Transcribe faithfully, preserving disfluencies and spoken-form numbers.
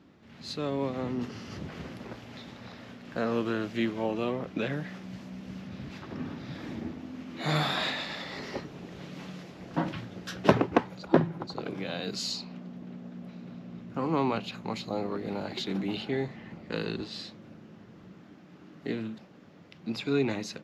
So, um, had a little bit of view hole though there. So guys, I don't know much how much longer we're gonna actually be here, because it's really nice